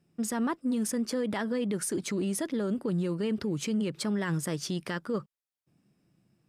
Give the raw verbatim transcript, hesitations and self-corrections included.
Ra mắt nhưng sân chơi đã gây được sự chú ý rất lớn của nhiều game thủ chuyên nghiệp trong làng giải trí cá cược.